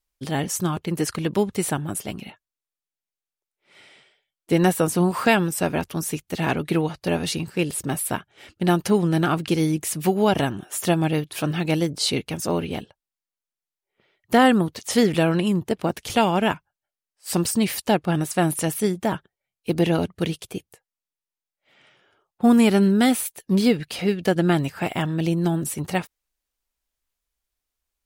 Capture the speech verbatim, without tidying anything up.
föräldrar snart inte skulle bo tillsammans längre. Det är nästan så hon skäms över att hon sitter här och gråter över sin skilsmässa medan tonerna av Griegs Våren strömmar ut från Högalidskyrkans orgel. Däremot tvivlar hon inte på att Klara, som snyftar på hennes vänstra sida, är berörd på riktigt. Hon är den mest mjukhudade människa Emily någonsin träffat.